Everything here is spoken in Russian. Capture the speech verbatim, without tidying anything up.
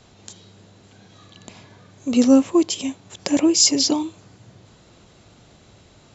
беловодье второй сезон